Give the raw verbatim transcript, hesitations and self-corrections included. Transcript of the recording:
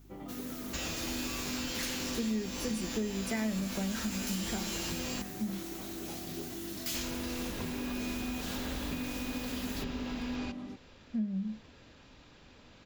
就是自己对于家人的关心挺少的。嗯。嗯。